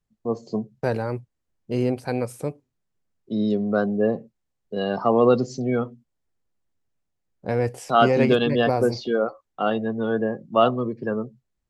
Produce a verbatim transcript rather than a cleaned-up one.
Nasılsın? Selam. İyiyim, sen nasılsın? İyiyim ben de. Ee, havalar ısınıyor. Evet, bir yere Tatil dönemi gitmek lazım. yaklaşıyor. Aynen öyle. Var mı bir planın?